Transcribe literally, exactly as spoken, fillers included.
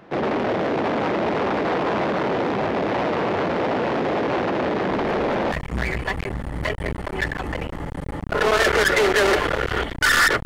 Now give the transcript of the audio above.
For your second entrance from your company.